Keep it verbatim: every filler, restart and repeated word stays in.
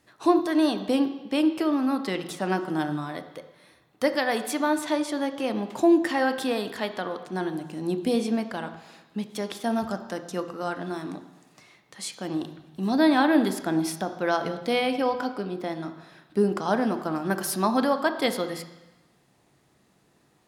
本当に 勉, 勉強のノートより汚くなるのあれって。だから一番最初だけもう今回は綺麗に書いたろうってなるんだけど、にページ目からめっちゃ汚かった記憶があるな。も確かに未だにあるんですかね、スタプラ予定表を書くみたいな文化あるのかな。なんかスマホで分かっちゃいそうです